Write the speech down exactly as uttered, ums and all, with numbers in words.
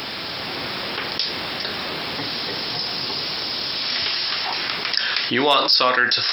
You want solder to